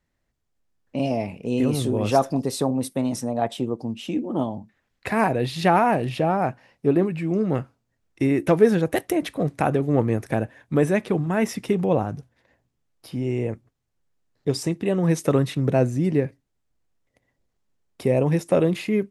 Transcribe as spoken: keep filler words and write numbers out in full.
É, e Eu não isso já gosto. aconteceu uma experiência negativa contigo, não? Cara, já, já. Eu lembro de uma, e talvez eu já até tenha te contado em algum momento, cara, mas é que eu mais fiquei bolado. Que eu sempre ia num restaurante em Brasília, que era um restaurante